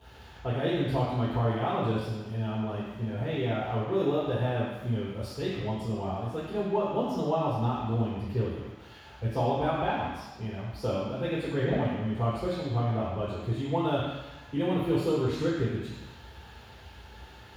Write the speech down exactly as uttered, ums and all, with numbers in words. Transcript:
Like, I even talked to my cardiologist, and, and I'm like, you know, hey, uh, I would really love to have, you know, a steak once in a while. It's like, you know what, once in a while is not going to kill you. It's all about balance, you know. So I think it's a great point when you talk, especially when you're talking about budget, because you want to, you don't want to feel so restricted that you,